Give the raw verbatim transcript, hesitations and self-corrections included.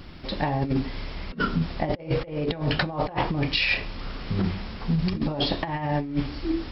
Um, uh, they, they don't come out that much. Mm-hmm. But um,